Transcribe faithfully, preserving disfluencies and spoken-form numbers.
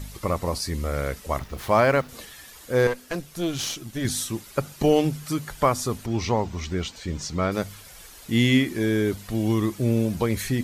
para a próxima quarta-feira. Uh, antes disso, a ponte que passa pelos jogos deste fim de semana e uh, por um Benfica